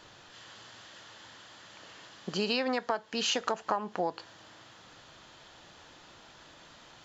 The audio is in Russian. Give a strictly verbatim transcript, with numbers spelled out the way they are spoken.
деревня подписчиков компот